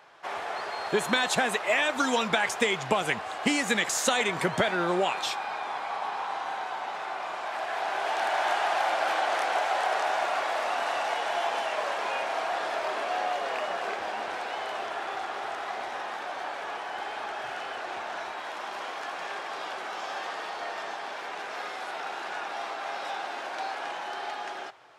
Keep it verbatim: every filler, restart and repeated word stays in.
This match has everyone backstage buzzing. He is an exciting competitor to watch.